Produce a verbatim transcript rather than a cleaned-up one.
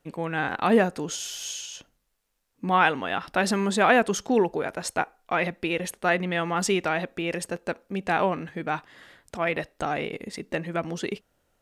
niin kuin ajatusmaailmoja tai semmoisia ajatuskulkuja tästä aihepiiristä tai nimenomaan siitä aihepiiristä, että mitä on hyvä taide tai sitten hyvä musiikki.